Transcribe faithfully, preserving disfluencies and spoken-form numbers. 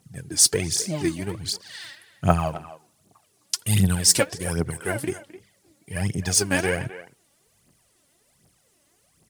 and the space, yeah. the universe. Um, and, you know, it's kept together by gravity. Right? It doesn't matter